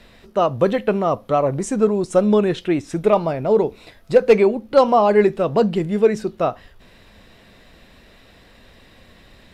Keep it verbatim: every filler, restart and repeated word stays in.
Budget ಅನ್ನು ಪ್ರಾರಂಭಿಸಿದರು ಸನ್ಮಾನ್ಯ ಶ್ರೀ ಸಿದ್ದರಾಮಯ್ಯನವರು. ಜೊತೆಗೆ ಉತ್ತಮ ಆಡಳಿತ ಬಗ್ಗೆ ವಿವರಿಸುತ್ತಾ